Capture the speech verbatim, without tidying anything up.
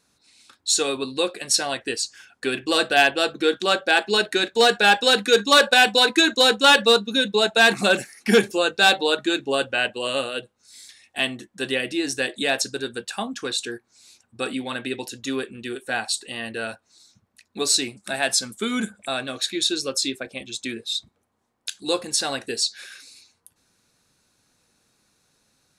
So it would look and sound like this. Good blood, bad blood, good blood, bad blood, good blood, bad blood, good blood, bad blood, good blood, bad blood, good blood, bad blood, good blood, bad blood, good blood, bad blood. And the, the idea is that, yeah, it's a bit of a tongue twister, but you want to be able to do it and do it fast. And uh, we'll see. I had some food. Uh, no excuses. Let's see if I can't just do this. Look and sound like this.